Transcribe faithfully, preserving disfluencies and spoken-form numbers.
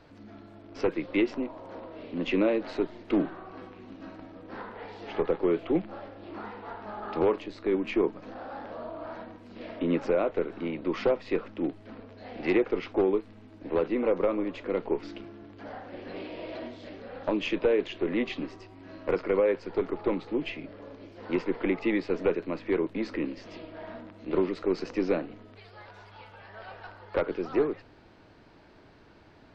С этой песни начинается «Ту». Что такое «Ту»? Творческая учеба. Инициатор и душа всех «Ту» – директор школы Владимир Абрамович Караковский. Он считает, что личность раскрывается только в том случае, если в коллективе создать атмосферу искренности, дружеского состязания. Как это сделать?